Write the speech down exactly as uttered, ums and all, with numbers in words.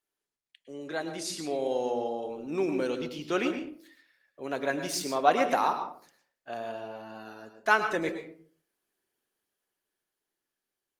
un grandissimo numero di titoli, una grandissima varietà, eh, tante me